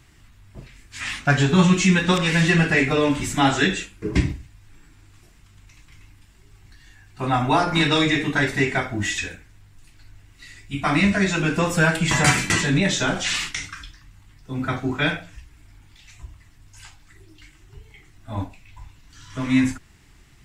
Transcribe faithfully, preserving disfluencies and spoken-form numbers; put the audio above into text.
Także dorzucimy to, nie będziemy tej golonki smażyć. To nam ładnie dojdzie tutaj w tej kapuście. I pamiętaj, żeby to co jakiś czas przemieszać, tą kapuchę. O, to mięsko.